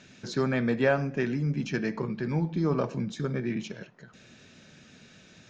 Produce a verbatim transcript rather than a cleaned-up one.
Mediante l'indice dei contenuti o la funzione di ricerca.